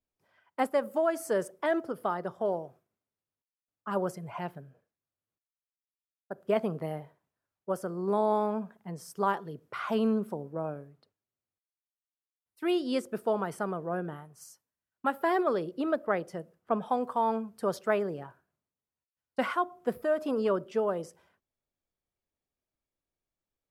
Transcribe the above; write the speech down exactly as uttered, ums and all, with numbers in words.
as their voices amplified the whole. I was in heaven. But getting there was a long and slightly painful road. Three years before my summer romance, my family immigrated from Hong Kong to Australia to help the thirteen-year-old Joyce